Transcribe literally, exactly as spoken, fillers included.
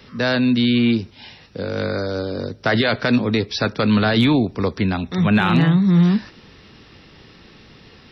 dan ditajakan uh, oleh Persatuan Melayu Pulau Pinang Pemenang. Mm-hmm.